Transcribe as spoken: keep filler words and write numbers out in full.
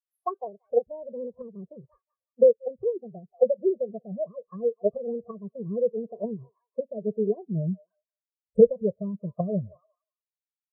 something to repair the damage caused by sin. The importance of this is that Jesus would say, hey, I, I repair the damage caused by sin. I was in to earn that. He says, if you love me, take up your cross and follow me.